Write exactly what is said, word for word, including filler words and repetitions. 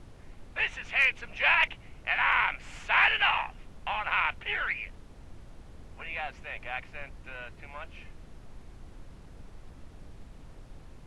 This is Handsome Jack, and I'm signing off on Hyperion. What do you guys think? Accent uh, too much?